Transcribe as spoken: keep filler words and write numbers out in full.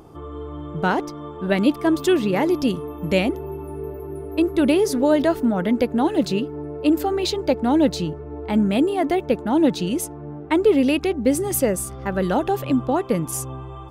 But when it comes to reality, then? In today's world of modern technology, information technology, and many other technologies and the related businesses have a lot of importance.